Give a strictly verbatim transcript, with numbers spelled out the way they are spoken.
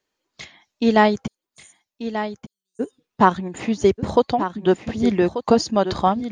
Il a été élu le par une fusée Proton depuis le cosmodrome.